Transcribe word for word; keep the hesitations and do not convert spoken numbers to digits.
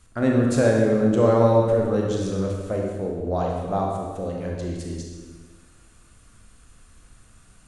And in return, you will enjoy all the privileges of a faithful wife without fulfilling her duties.